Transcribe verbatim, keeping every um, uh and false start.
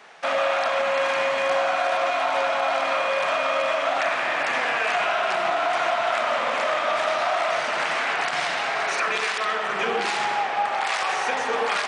Starting at guard for Duke, six foot five.